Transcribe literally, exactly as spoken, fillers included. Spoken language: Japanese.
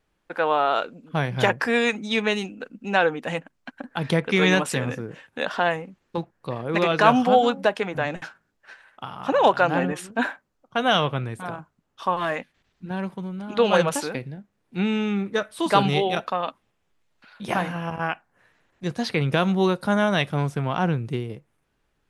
とかははいはい。逆夢になるみたいなあ、逆ことを言い夢になっますよね。ちゃいます。で、はい。そっか。うなんかわ、じゃあ願望花、はい。だけみたいな。花はわああ、かんないです。なるほど。花はわかんないですか？あ、はい。なるほどな。どうまあでも思います？確かにな。うーん、いや、そうっすよ願ね。いや、望か。いはい。やー、でも確かに願望が叶わない可能性もあるんで、